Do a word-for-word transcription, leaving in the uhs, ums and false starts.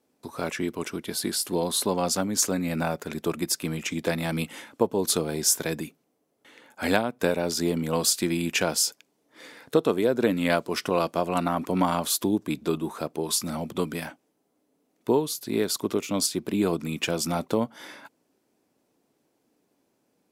Poslucháči, počujte si stôl slova zamyslenie nad liturgickými čítaniami Popolcovej stredy. Hľa, teraz je milostivý čas. Toto vyjadrenie apoštola Pavla nám pomáha vstúpiť do ducha pôstneho obdobia. Pôst je v skutočnosti príhodný čas na to,